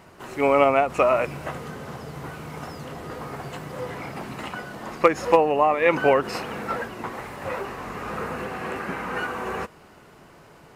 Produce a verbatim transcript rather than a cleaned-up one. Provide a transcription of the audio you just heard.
Let's go in on that side. This place is full of a lot of imports.